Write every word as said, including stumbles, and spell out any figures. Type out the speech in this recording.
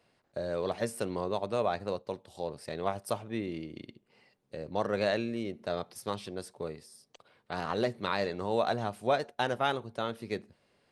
آآ ولاحظت الموضوع ده وبعد كده بطّلته خالص، يعني واحد صاحبي آآ مرّة جه قال لي: "أنت ما بتسمعش الناس كويس." فعلّقت معايا لإن هو قالها في وقت أنا فعلًا كنت باعمل فيه كده.